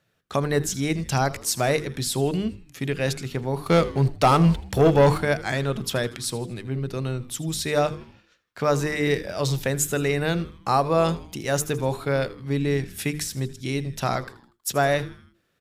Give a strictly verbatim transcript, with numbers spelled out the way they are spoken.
kommen jetzt jeden Tag zwei Episoden für die restliche Woche und dann pro Woche ein oder zwei Episoden. Ich will mir da nicht zu sehr quasi aus dem Fenster lehnen, aber die erste Woche will ich fix mit jedem Tag zwei